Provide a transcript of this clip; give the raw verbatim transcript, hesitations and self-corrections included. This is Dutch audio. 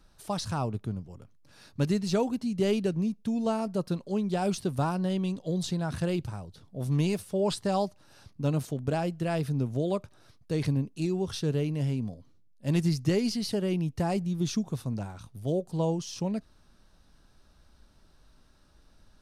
vastgehouden kunnen worden. Maar dit is ook het idee dat niet toelaat dat een onjuiste waarneming ons in haar greep houdt. Of meer voorstelt dan een voorbij drijvende wolk tegen een eeuwig serene hemel. En het is deze sereniteit die we zoeken vandaag. Wolkloos, zonnig.